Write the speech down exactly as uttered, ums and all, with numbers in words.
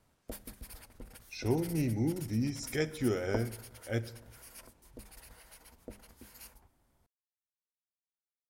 Show me movie schedule at